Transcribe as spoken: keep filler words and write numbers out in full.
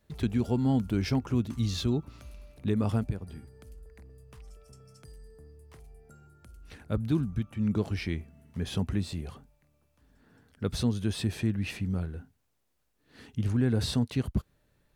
du roman de Jean-Claude Izzo, Les Marins perdus. Abdoul but une gorgée, mais sans plaisir. L'absence de ses fées lui fit mal. Il voulait la sentir